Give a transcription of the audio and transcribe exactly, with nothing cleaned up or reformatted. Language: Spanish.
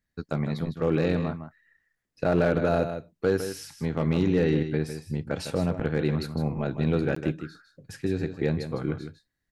eso también es un problema. O sea, la verdad, pues mi familia y pues mi persona preferimos como más bien los gaticos. Es que ellos se cuidan solos.